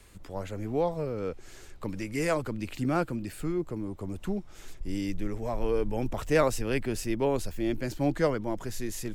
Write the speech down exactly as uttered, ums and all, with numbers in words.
On ne pourra jamais voir, euh, comme des guerres, comme des climats, comme des feux, comme, comme tout. Et de le voir euh, bon, par terre, c'est vrai que c'est bon, ça fait un pincement au cœur, mais bon, après, c'est, c'est,